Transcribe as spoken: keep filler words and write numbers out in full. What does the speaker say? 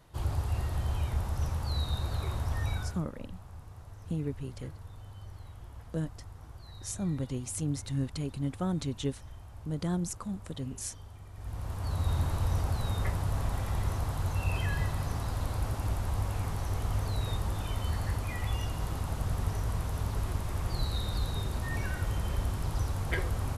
Sorry, he repeated. But somebody seems to have taken advantage of Madame's confidence.